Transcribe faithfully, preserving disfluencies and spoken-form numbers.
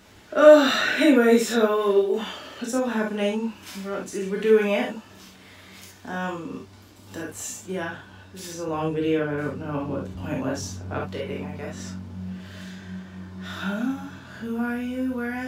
Oh, anyway, so it's all happening. We're, we're doing it. Um, that's, yeah, this is a long video. I don't know what the point was. Updating, I guess. Huh? Who are you? Where am I?